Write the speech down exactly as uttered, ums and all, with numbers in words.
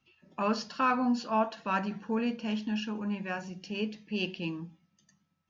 Austragungsort war die Polytechnische Universität Peking.